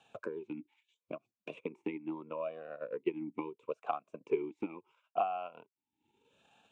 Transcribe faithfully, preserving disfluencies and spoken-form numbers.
suckers, and you know, Michigan State and Illinois are, are getting votes, Wisconsin too. So uh,